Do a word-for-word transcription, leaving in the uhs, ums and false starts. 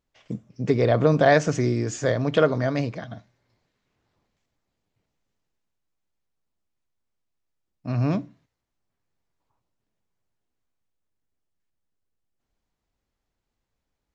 Te quería preguntar eso, si se ve mucho la comida mexicana. Ujú.